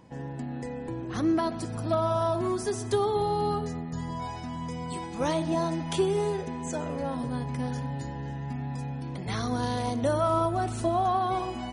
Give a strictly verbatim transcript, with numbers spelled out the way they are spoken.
I'm about to close this door. You bright young kids are all I got, and now I know what for.